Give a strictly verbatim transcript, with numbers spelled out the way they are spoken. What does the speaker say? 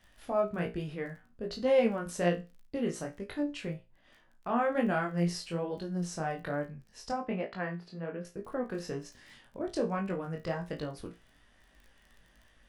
Fog might be here, but today, one said, it is like the country. Arm in arm they strolled in the side garden, stopping at times to notice the crocuses, or to wonder when the daffodils would